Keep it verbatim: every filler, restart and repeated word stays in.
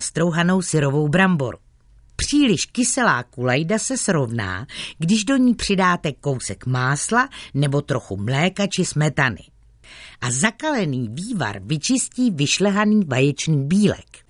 strouhanou syrovou bramboru. Příliš kyselá kulajda se srovná, když do ní přidáte kousek másla nebo trochu mléka či smetany. A zakalený vývar vyčistí vyšlehaný vaječný bílek.